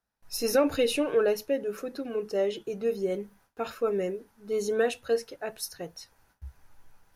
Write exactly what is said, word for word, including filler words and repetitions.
Ces impressions ont l'aspect de photomontages et deviennent, parfois même, des images presque abstraites.